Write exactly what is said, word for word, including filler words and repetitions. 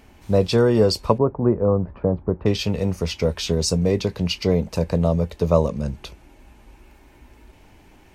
Nigeria's publicly owned transportation infrastructure is a major constraint to economic development.